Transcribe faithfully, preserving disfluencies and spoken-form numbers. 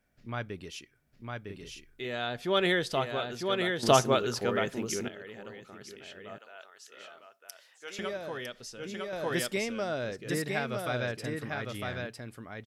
My big issue. My big, big issue. issue. Yeah, if you want to hear us talk yeah, about this, if you want to hear us talk about this, go back. I think you and I already had a whole conversation about that. Go check out the Corey episode. Go check out the Corey episode. This game uh, did have a five out of ten from I G N.